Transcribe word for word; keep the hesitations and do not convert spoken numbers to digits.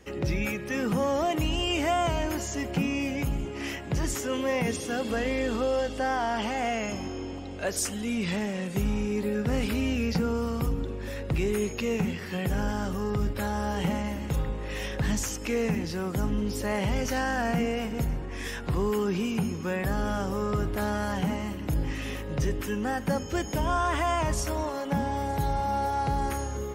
जीत होनी है उसकी जिसमें सब्र होता है, असली है वीर वही जो गिर के खड़ा होता है। हंस के जो गम सह जाए वो ही बड़ा होता है। जितना तपता है सोना